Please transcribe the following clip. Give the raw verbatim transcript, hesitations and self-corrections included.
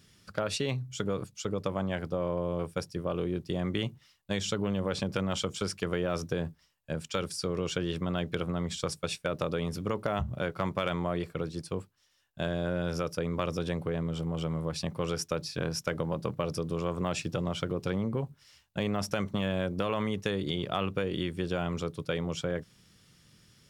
w Kasi w przygotowaniach do festiwalu U T M B. No i szczególnie właśnie te nasze wszystkie wyjazdy. W czerwcu ruszyliśmy najpierw na Mistrzostwa Świata do Innsbrucka, kamperem moich rodziców, za co im bardzo dziękujemy, że możemy właśnie korzystać z tego, bo to bardzo dużo wnosi do naszego treningu. No i następnie Dolomity i Alpy i wiedziałem, że tutaj muszę jak